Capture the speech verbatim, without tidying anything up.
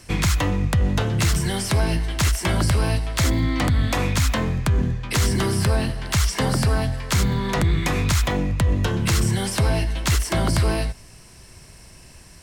It's no sweat, it's no sweat. Mm-hmm. It's no sweat, it's no sweat. Mm-hmm. It's no sweat, it's no sweat.